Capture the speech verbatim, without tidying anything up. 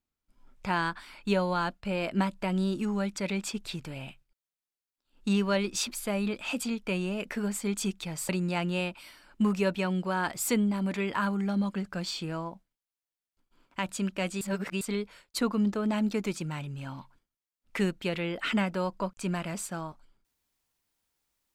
다 여호와 앞에 마땅히 유월절을 지키되 이월 십사일 해질 때에 그것을 지켜서 어린 양의 무교병과 쓴 나물을 아울러 먹을 것이요 아침까지 그것을 조금도 남겨두지 말며 그 뼈를 하나도 꺾지 말아서